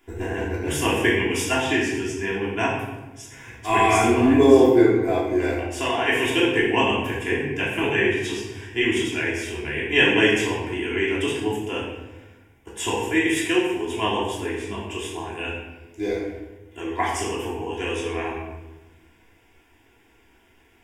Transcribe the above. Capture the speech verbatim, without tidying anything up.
I'm starting to think of moustaches because they're with that. I love him, yeah. So if I was going to pick one, I'd pick him, definitely. It's just, he was just ace for me. Yeah, later on, Peter Reid, I just loved the, the tough. He was skillful as well, obviously. He's not just like a, yeah. a rat of a football that goes around.